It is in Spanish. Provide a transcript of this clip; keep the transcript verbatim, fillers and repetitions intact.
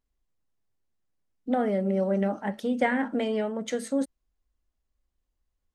No, Dios mío, bueno, aquí ya me dio mucho susto.